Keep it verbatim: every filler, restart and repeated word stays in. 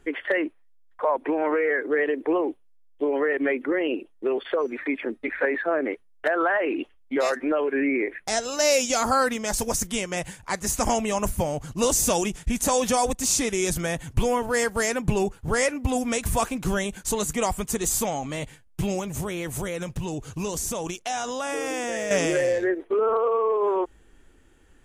mixtape called Blue and Red, Red and Blue. Blue and Red Make Green. Lil Sody featuring Big Face Honey. L A, you already know what it is. L A, y'all heard him, man. So once again, man, I just the homie on the phone, Lil Sody. He told y'all what the shit is, man. Blue and Red, Red and Blue. Red and Blue make fucking green. So let's get off into this song, man. Blue and Red, Red and Blue. Lil Sody, L A. Red and Blue.